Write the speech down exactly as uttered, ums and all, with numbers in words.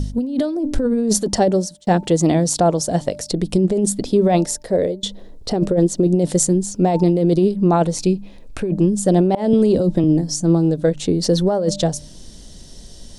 We need only peruse the titles of chapters in Aristotle's Ethics to be convinced that he ranks courage, temperance, magnificence, magnanimity, modesty, prudence, and a manly openness among the virtues as well as justice.